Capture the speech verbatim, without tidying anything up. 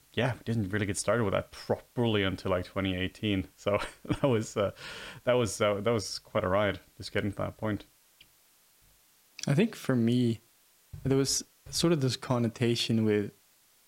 yeah, we didn't really get started with that properly until like twenty eighteen. So that was uh, that was uh, that was quite a ride, just getting to that point. I think for me, there was sort of this connotation with